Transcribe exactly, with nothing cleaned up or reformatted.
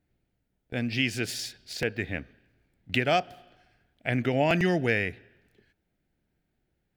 Then Jesus said to him, "Get up and go on your way.